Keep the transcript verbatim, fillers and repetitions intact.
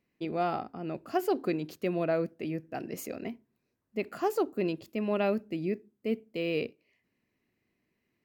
にはあの家族に来てもらうって言ったんですよね。で、家族に来てもらうって言ってて、